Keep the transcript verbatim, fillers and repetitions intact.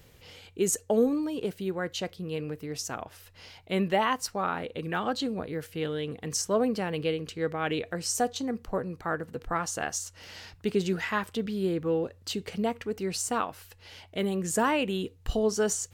is only if you are checking in with yourself. And that's why acknowledging what you're feeling and slowing down and getting to your body are such an important part of the process, because you have to be able to connect with yourself. And anxiety pulls us